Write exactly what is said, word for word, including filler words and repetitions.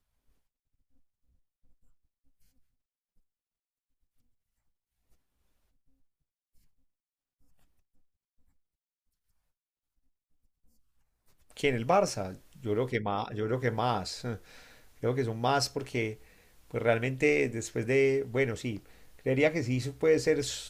¿Quién? El Barça. Yo creo que más, yo creo que más. eh, Creo que son más porque, pues realmente después de, bueno, sí, creería que sí, eso puede ser